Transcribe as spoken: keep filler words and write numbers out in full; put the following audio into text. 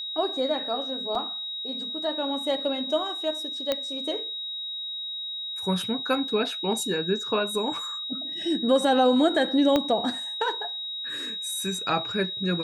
Ok, d'accord, je vois. Et du coup, tu as commencé à combien de temps à faire ce type d'activité? Franchement, comme toi, je pense, il y a deux trois ans. Bon, ça va, au moins, tu as tenu dans le temps. C'est après tenir